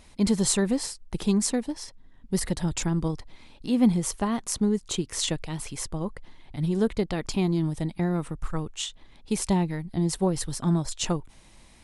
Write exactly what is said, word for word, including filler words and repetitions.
Into the service? The king's service? Mousqueton trembled. Even his fat, smooth cheeks shook as he spoke, and he looked at D'Artagnan with an air of reproach. He staggered, and his voice was almost choked.